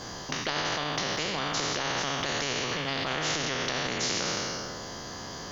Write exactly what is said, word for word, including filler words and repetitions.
প্ল্যাটফর্মটাতে, মঞ্চের প্ল্যাটফর্মটাতে ওখানে করার সুযোগটা হয়েছিল।